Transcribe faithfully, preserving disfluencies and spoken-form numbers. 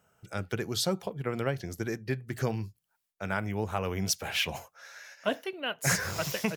Uh, but it was so popular in the ratings that it did become an annual Halloween special. I think that's. I think